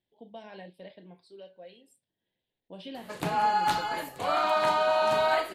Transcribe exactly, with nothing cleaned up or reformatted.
كبها على الفراخ المغسوله كويس واشيلها في الفريزر.